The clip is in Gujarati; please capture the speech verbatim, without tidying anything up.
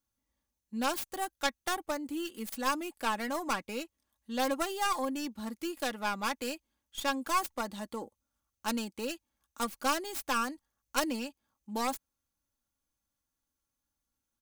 નસ્ર કટ્ટરપંથી ઇસ્લામિક કારણો માટે લડવૈયાઓની ભરતી કરવા માટે શંકાસ્પદ હતો અને તે અફઘાનિસ્તાન અને બોસ્નિયા